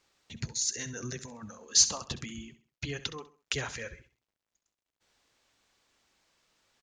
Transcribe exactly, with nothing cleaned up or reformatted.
Naples in Livorno is thought to be Pietro Chiafferi.